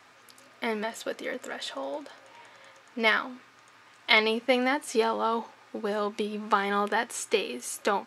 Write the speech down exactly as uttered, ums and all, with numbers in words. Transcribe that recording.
and mess with your threshold. Now, anything that's yellow will be vinyl that stays. Don't